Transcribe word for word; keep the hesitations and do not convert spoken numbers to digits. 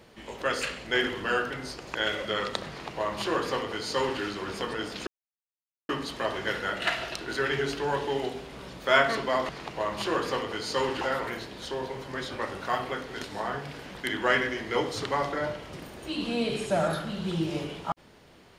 oppressed Native Americans, and uh, well, I'm sure some of his soldiers or some of his troops probably had that. Is there any historical facts about, well, I'm sure some of his soldiers had any historical information about the conflict in his mind? Did he write any notes about that? He did, sir. He did.